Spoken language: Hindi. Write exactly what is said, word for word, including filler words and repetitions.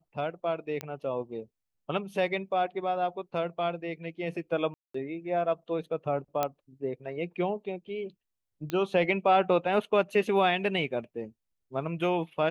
थर्ड पार्ट देखना चाहोगे? मतलब सेकंड पार्ट के बाद आपको थर्ड पार्ट देखने की ऐसी तलब हो जाएगी कि यार अब तो इसका थर्ड पार्ट देखना ही है। क्यों? क्योंकि जो सेकंड पार्ट होता है उसको अच्छे से वो एंड नहीं करते। मतलब जो फर्स्ट